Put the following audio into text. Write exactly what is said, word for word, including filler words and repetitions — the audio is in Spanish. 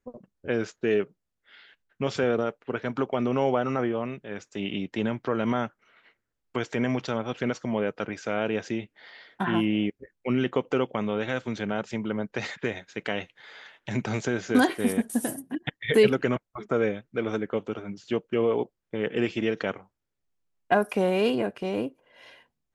Este, no sé, ¿verdad? Por ejemplo, cuando uno va en un avión, este, y tiene un problema, pues tiene muchas más opciones como de aterrizar y así. Ajá. Y un helicóptero cuando deja de funcionar simplemente te- se cae. Entonces, este, es lo Sí, que no me gusta de, de los helicópteros. Entonces, yo, yo eh, elegiría el carro. ok, ok.